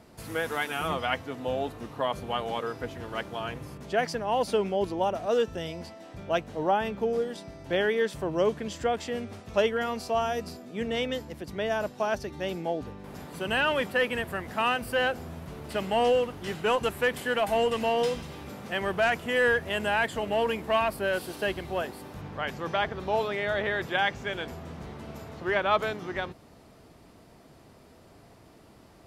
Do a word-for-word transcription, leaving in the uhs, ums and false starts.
Right now of active molds across the whitewater fishing and wreck lines. Jackson also molds a lot of other things like Orion coolers, barriers for road construction, playground slides, you name it. If it's made out of plastic, they mold it. So now we've taken it from concept to mold. You've built the fixture to hold the mold, and we're back here in the actual molding process is taking place. Right, so we're back in the molding area here at Jackson, and so we got ovens, we got